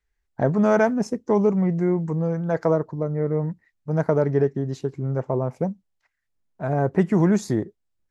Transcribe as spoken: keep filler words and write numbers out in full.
Yani bunu öğrenmesek de olur muydu? Bunu ne kadar kullanıyorum? Bu ne kadar gerekliydi şeklinde falan filan. Ee, peki Hulusi,